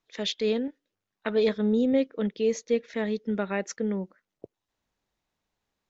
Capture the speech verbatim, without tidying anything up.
verstehen, aber ihre Mimik und Gestik verrieten bereits genug.